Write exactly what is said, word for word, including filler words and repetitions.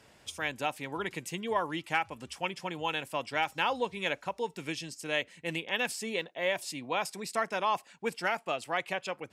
It's Fran Duffy, and we're going to continue our recap of the twenty twenty-one N F L Draft, now looking at a couple of divisions today in the N F C and A F C West. And we start that off with Draft Buzz, where I catch up with